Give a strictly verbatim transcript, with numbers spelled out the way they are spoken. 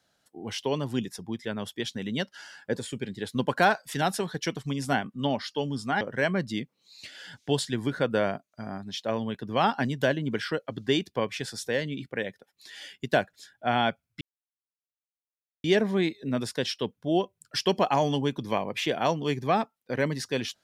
во что она выльется, будет ли она успешной или нет, это супер интересно. Но пока финансовых отчетов мы не знаем. Но что мы знаем, Remedy после выхода, значит, Alan Wake два, они дали небольшой апдейт по вообще состоянию их проектов. Итак, первый, надо сказать, что по, что по Alan Wake два. Вообще, Alan Wake два, Remedy сказали, что